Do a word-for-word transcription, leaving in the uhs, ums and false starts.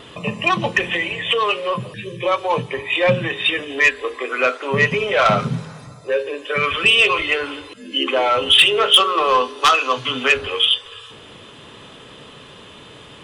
El tramo que se hizo no es un tramo especial de cien metros, pero la tubería entre el río y, el, y la usina son los más de dos mil metros.